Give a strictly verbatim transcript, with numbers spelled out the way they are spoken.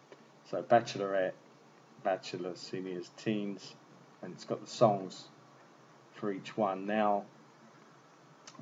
So Bachelorette, Bachelor, Seniors, Teens, and it's got the songs for each one. Now,